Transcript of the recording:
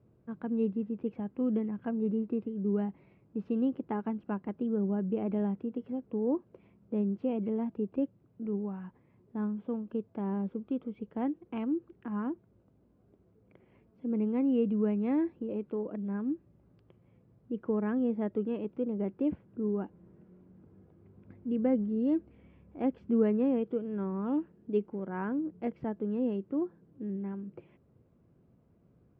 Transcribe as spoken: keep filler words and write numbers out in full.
akan menjadi titik satu dan akan menjadi titik dua. Di sini kita akan sepakati bahwa B adalah titik satu dan C adalah titik dua. Langsung kita substitusikan M A sama dengan Y dua nya yaitu enam dikurang Y satu nya yaitu negatif dua. Dibagi X dua nya yaitu nol dikurang X satu nya yaitu enam.